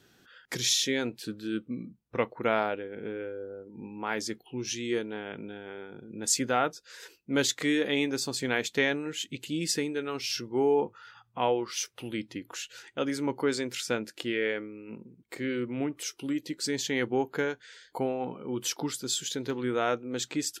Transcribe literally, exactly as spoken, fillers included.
crescente de procurar uh, mais ecologia na, na, na cidade, mas que ainda são sinais ténues e que isso ainda não chegou aos políticos. Ele diz uma coisa interessante, que é que muitos políticos enchem a boca com o discurso da sustentabilidade, mas que isso